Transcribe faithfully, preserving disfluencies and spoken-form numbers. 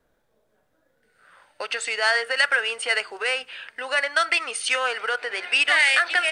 Ocho ciudades de la provincia de Hubei, lugar en donde inició el brote del virus, han